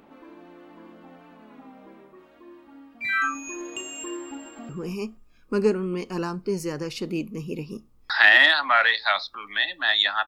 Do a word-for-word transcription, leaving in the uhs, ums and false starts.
हुए हैं, मगर उनमें अलामतें ज़्यादा शदीद नहीं रही हैं हमारे हॉस्पिटल में। मैं यहाँ